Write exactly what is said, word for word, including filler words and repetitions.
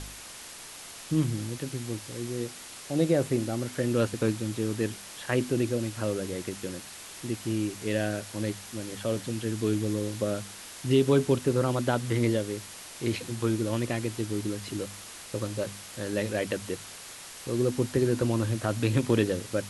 হুম হুম, এটা ঠিক বলছো। এই যে অনেকে আছে কিন্তু, আমার ফ্রেন্ডও আছে কয়েকজন, যে ওদের সাহিত্য দেখে অনেক ভালো লাগে এক একজনের। দেখি এরা অনেক মানে শরৎচন্দ্রের বইগুলো বা যে বই পড়তে ধরো আমার দাঁত ভেঙে যাবে, এই বইগুলো অনেক আগের যে বইগুলো ছিল তখনকার রাইটারদের, ওগুলো পড়তে গেলে তো মনে হয় দাঁত ভেঙে পড়ে যাবে।